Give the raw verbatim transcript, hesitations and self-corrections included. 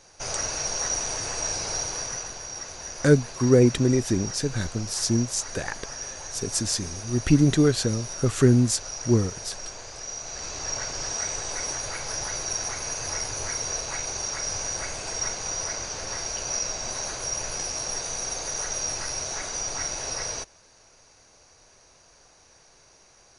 A great many things have happened since that, said Cecilia, repeating to herself her friend's words.